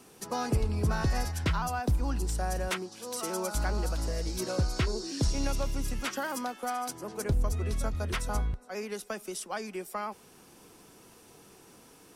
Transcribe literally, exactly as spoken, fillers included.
Burning in my head, how I feel inside of me. Say what can never tell it all. You know go fit if you try on my crowd. Don't go to fuck with the talk of the town. Why you this spy face? Why you the frown?